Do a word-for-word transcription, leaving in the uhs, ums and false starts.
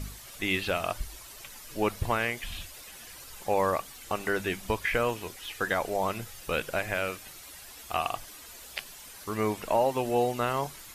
these uh, wood planks or under the bookshelves. Oops, forgot one, but I have uh, removed all the wool now.